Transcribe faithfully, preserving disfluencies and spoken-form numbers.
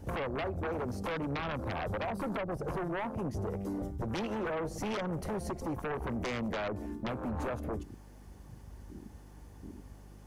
for a lightweight and sturdy monopod that also doubles as a walking stick. The B E O C M two sixty-four from Vanguard might be just what you